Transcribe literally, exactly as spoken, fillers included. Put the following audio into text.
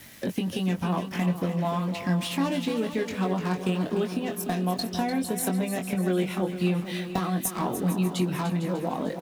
thinking about kind of the long-term strategy with your travel hacking, looking at spend multipliers is something that can really help you balance out what you do have in your wallet.